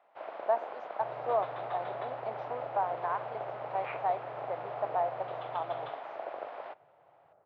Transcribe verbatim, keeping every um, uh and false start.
Das ist absurd, eine unentschuldbare Nachlässigkeit seitens der Mitarbeiter des Parlaments.